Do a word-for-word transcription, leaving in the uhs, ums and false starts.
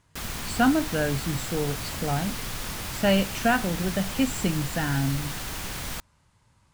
Some of those who saw its flight say it travelled with a hissing sound.